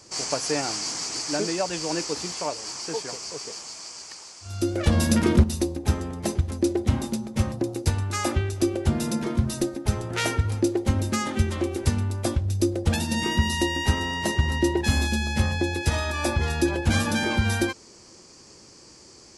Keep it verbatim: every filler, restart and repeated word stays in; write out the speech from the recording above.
pour passer un, la meilleure des journées possibles sur la drone, c'est okay, sûr. Okay.